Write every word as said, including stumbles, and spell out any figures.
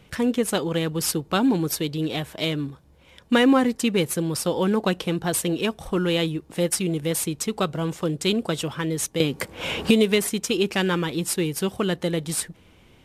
Khanketsa ura ya bosupa mo Motsweding F M. Maemo a ritibetse moso ono kwa campuseng e kgolo ya Wits University kwa Braamfontein kwa Johannesburg. University e tla nama e tswetswe go latela disu